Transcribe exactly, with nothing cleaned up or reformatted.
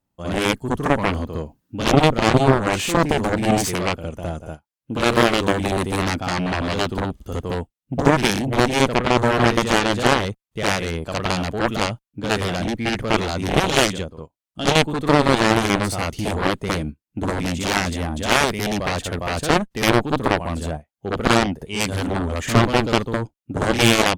અને એક કૂતરો પણ હતો. બંને પ્રાણીઓ વર્ષોથી ડોગીની સેવા કરતા હતા. ઘરવાળો ડોગીને તેના કામમાં મદદરૂપ થતો. ડોગી ડોગીએ કપડાં ધોવા માટે જ્યારે જાય ત્યારે કપડાના પોટલા ગધેડાની પીઠ પર લાદીને લઈ જતો. અને કૂતરો તો જાણે એનો સાથી હોય તેમ. ડોગી જ્યાં જ્યાં જાય તેની પાછળ પાછળ તેનો કૂતરો પણ જાય. ઉપરાંત એ ઘરનું રક્ષણ પણ કરતો. ડોગીએ આ